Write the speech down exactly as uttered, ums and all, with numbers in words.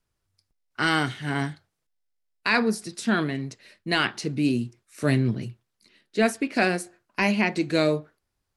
Uh-huh. I was determined not to be friendly. Just because I had to go